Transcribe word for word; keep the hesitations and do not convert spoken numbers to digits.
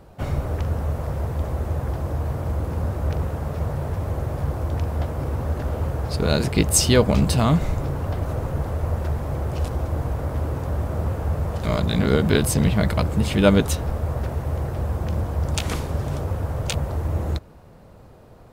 So, also geht's hier runter. Oh, den Ölbild nehme ich mal gerade nicht wieder mit.